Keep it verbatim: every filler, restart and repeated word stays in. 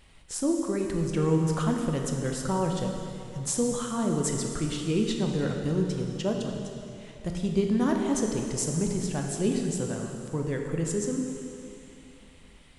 So great was Jerome's confidence in their scholarship, and so high was his appreciation of their ability and judgment, that he did not hesitate to submit his translations to them for their criticism.